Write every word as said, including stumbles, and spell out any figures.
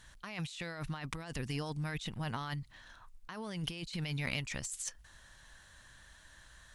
I am sure of my brother, the old merchant went on. I will engage him in your interests.